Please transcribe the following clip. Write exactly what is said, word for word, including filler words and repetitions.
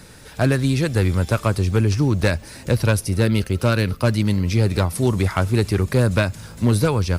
الذي جد بمنطقة جبل جلود إثر اصطدام قطار قادم من جهة قعفور بحافلة ركاب مزدوجة